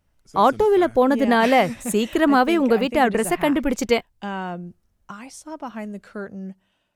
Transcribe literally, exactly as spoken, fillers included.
ஆட்டோவில போனதுனால சீக்கிரமாவே உங்க வீட்டு அட்ரஸ கண்டுபிடிச்சிட்டேன். I saw behind the curtain